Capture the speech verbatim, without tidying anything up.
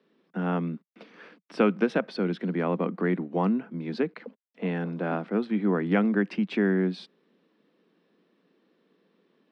Um, so this episode is going to be all about grade one music. And uh, for those of you who are younger teachers,